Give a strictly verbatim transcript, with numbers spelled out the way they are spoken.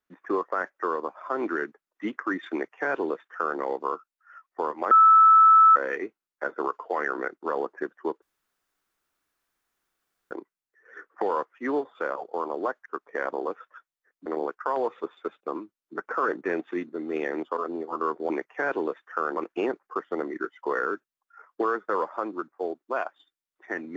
to a factor of one hundred decrease in the catalyst turnover for a microarray as a requirement relative to a for a fuel cell or an electrocatalyst in an electrolysis system, the current density demands are in the order of one the catalyst turn on amp per centimeter squared, whereas they're one hundred fold less, ten